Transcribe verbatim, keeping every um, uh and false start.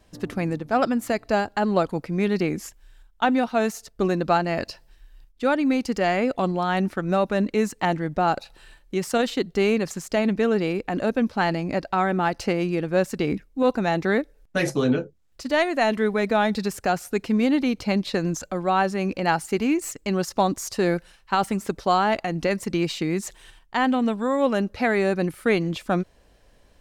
between the development sector and local communities. I'm your host, Belinda Barnett. Joining me today online from Melbourne is Andrew Butt, the Associate Dean of Sustainability and Urban Planning at R M I T University. Welcome, Andrew. Thanks, Belinda. Today with Andrew, we're going to discuss the community tensions arising in our cities in response to housing supply and density issues, and on the rural and peri-urban fringe from